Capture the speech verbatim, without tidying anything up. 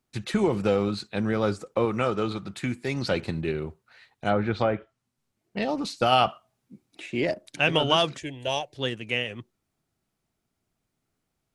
to two of those and realized, oh no, those are the two things I can do. And I was just like, hey, I'll just stop. Shit. I'm allowed to not play the game.